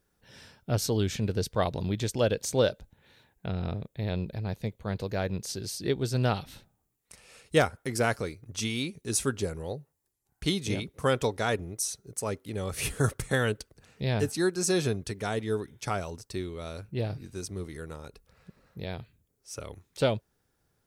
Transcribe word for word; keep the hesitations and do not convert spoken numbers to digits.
a solution to this problem. We just let it slip. Uh, and, and I think parental guidance is, it was enough. Yeah, exactly. G is for general. P G, yeah. Parental guidance. It's like, you know, if you're a parent, yeah. it's your decision to guide your child to uh, yeah. this movie or not. Yeah. So. So.